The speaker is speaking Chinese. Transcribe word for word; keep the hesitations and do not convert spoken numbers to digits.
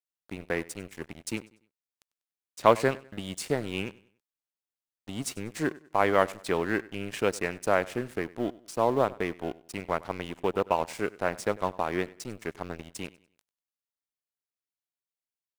并被禁止离境。侨生李倩莹、黎晴志八月二十九日因涉嫌在深水埗骚乱被捕，尽管他们已获得保释，但香港法院禁止他们离境。